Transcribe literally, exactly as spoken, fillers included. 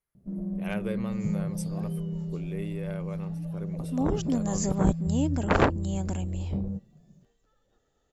يعني أنا دايما مثلا وأنا في الكلية وأنا خارج من الصحاب Можно بتاع نقعد نتكلم. называть негров неграми.